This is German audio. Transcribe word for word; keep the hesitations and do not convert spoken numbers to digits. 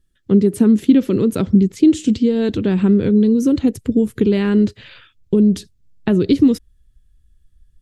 Und jetzt haben viele von uns auch Medizin studiert oder haben irgendeinen Gesundheitsberuf gelernt. Und also ich muss